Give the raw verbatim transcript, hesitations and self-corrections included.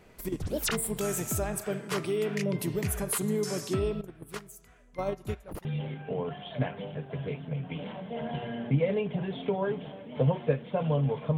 Wie Ufu drei sechs eins beim Übergeben und die Wins kannst du mir übergeben. Du gewinnst, weil die Gegner... Or snaps, as the case may be. The ending to this story, the hope that someone will come